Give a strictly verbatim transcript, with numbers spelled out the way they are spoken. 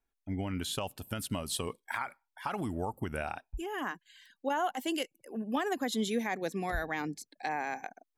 I'm going into self-defense mode. So how how do we work with that? Yeah. Well, I think it, one of the questions you had was more around uh,